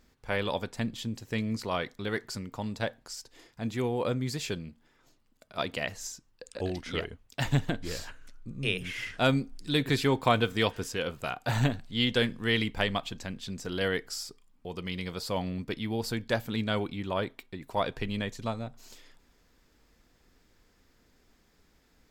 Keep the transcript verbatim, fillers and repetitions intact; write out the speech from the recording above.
pay a lot of attention to things like lyrics and context, and you're a musician, I guess. All true. Yeah. yeah. Ish. Um, Lucas, you're kind of the opposite of that. You don't really pay much attention to lyrics or the meaning of a song, but you also definitely know what you like. Are you quite opinionated like that?